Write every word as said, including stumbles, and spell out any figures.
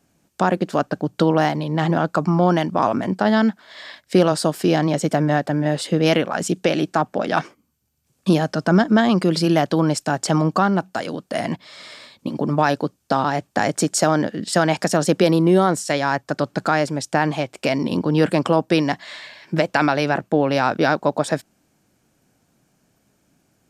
parikymmentä vuotta kun tulee, niin nähnyt aika monen valmentajan filosofian ja sitä myötä myös hyvin erilaisia pelitapoja. Ja tota, mä, mä en kyllä silleen tunnista, että se mun kannattajuuteen niin kuin vaikuttaa, että, että sit se, on, se on ehkä sellaisia pieniä nyansseja, että totta kai esimerkiksi tämän hetken niin kuin Jürgen Kloppin vetämä Liverpool ja, ja koko se